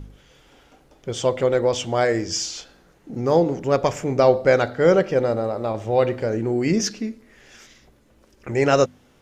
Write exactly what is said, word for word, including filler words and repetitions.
O pessoal quer um negócio mais... Não, não é para afundar o pé na cana, que é na, na, na vodka e no whisky. Nem nada